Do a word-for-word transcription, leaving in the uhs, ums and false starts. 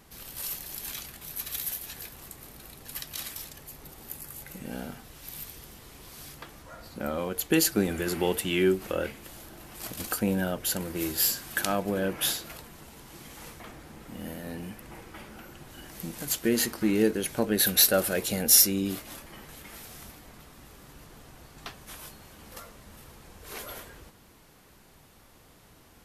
Yeah. So it's basically invisible to you, but I'll clean up some of these cobwebs. And I think that's basically it. There's probably some stuff I can't see.